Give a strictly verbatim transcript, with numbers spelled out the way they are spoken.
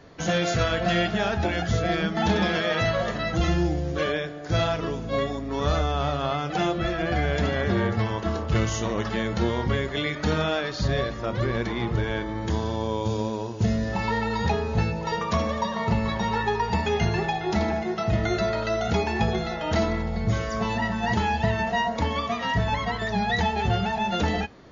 Ζέσα και γιατρεύσε με, που με καρβούνο αναμένω, κι όσο κι εγώ με γλυκά εσέ θα περιμένω.